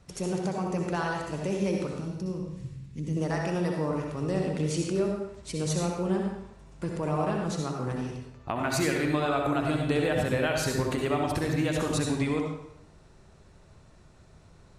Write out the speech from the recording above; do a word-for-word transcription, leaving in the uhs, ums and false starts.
Esto no está contemplada en la estrategia y, por tanto, entenderá que no le puedo responder. En principio, si no se vacuna, pues por ahora no se vacunaría. Aún así, el ritmo de vacunación debe acelerarse porque llevamos tres días consecutivos